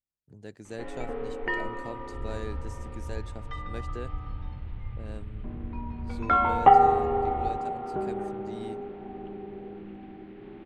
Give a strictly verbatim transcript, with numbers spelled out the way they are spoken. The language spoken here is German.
in der Gesellschaft nicht gut ankommt, weil das die Gesellschaft nicht möchte. Ähm, so Leute, gegen Leute anzukämpfen, die